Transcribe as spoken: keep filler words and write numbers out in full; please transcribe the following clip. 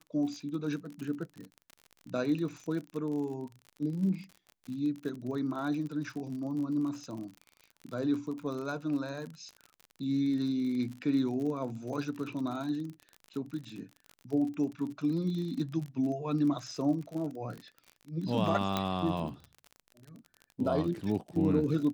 com o auxílio da G P, do G P T. Daí ele foi pro Kling e pegou a imagem e transformou numa animação. Daí ele foi pro Eleven Labs e criou a voz do personagem que eu pedi. Voltou pro Kling e dublou a animação com a voz. Nisso, Uau! Daí Uau, ele que loucura. O,